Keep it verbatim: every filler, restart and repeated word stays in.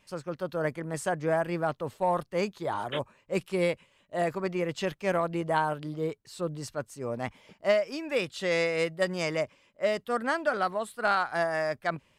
ascoltatore, che il messaggio è arrivato forte e chiaro e che Eh, come dire, cercherò di dargli soddisfazione. Eh, invece, Daniele, eh, tornando alla vostra eh, campagna,